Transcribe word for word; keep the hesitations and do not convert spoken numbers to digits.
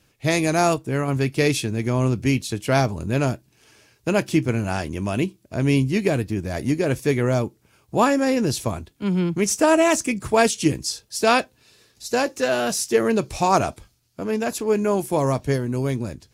hanging out. They're on vacation. They're going to the beach. They're traveling. They're not, they're not keeping an eye on your money. I mean, you got to do that. You got to figure out, why am I in this fund? Mm-hmm. I mean, start asking questions. Start, start uh, stirring the pot up. I mean, that's what we're known for up here in New England.